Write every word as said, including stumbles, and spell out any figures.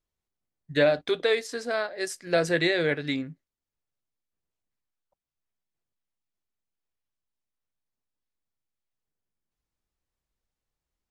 Ya, ¿tú te viste esa, es la serie de Berlín?